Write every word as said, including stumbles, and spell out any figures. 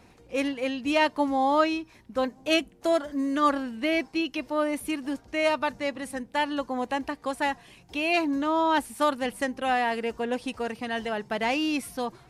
el, el día como hoy, don Héctor Nordetti. ¿Qué puedo decir de usted, aparte de presentarlo como tantas cosas que es, no? Asesor del Centro Agroecológico Regional de Valparaíso,